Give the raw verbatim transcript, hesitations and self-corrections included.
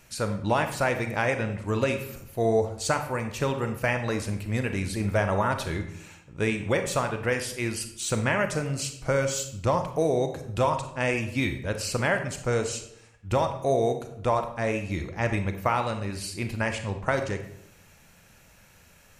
some life-saving aid and relief for suffering children, families and communities in Vanuatu. The website address is samaritans purse dot org dot a u. That's samaritans purse dot org dot a u. Abby McFarlane is International Project